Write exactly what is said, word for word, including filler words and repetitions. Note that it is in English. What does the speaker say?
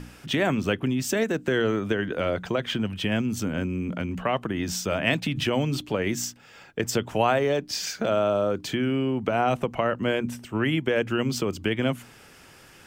Gems, like when you say that they're they're a collection of gems and and properties, uh, Auntie Jones Place, it's a quiet uh, two bath apartment, three bedrooms, so it's big enough